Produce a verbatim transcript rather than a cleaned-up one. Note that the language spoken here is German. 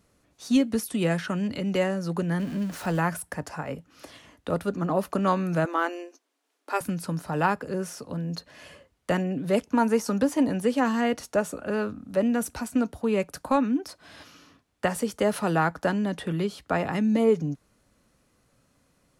Hier bist du ja schon in der sogenannten Verlagskartei. Dort wird man aufgenommen, wenn man passend zum Verlag ist, und dann wägt man sich so ein bisschen in Sicherheit, dass, äh, wenn das passende Projekt kommt, dass sich der Verlag dann natürlich bei einem melden.